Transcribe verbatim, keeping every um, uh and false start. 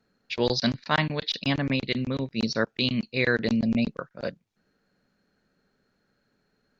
And find which animated movies are being aired in the neighborhood.